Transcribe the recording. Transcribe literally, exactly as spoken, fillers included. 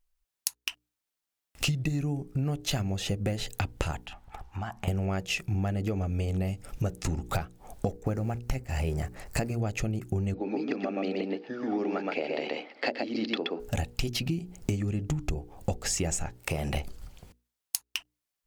Kidero nochamo Shebesh apat. Ma en wach mane joma mine mathurka okwedo matek ahinya ka giwacho ni onego mi joma mine luor makende kaka irito ratichgi e yore duto, ok siasa kende.